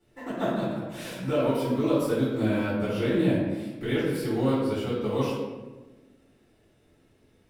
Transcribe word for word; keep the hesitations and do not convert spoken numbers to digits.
Да, в общем, было абсолютное отторжение. Прежде всего за счет того,